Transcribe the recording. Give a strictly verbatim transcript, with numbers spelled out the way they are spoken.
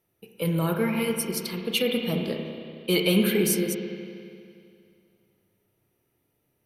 in loggerheads is temperature dependent. It increases